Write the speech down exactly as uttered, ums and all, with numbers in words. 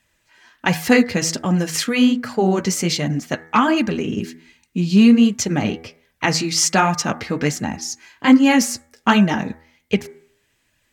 I focused on the three core decisions that I believe you need to make as you start up your business. And yes, I know, it